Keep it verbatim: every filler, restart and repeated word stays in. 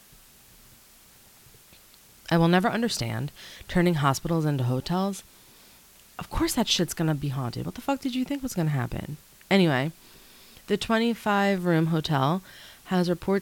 I will never understand turning hospitals into hotels. Of course that shit's gonna be haunted. What the fuck did you think was gonna happen? Anyway, the twenty-five room hotel has reports